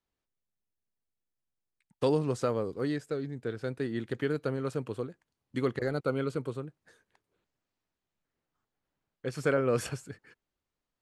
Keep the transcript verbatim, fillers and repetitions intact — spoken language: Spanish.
Todos los sábados. Oye, está bien interesante. ¿Y el que pierde también lo hace en pozole? Digo, el que gana también lo hace en pozole. Esos eran los...